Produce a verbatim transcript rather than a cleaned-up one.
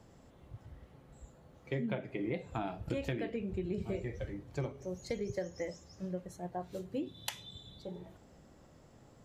Cake cut के लिए। हाँ तो केक कटिंग के लिए। हाँ, केक कटिंग चलो तो चलिए चलते हैं हम लोग के साथ, आप लोग भी चलिए।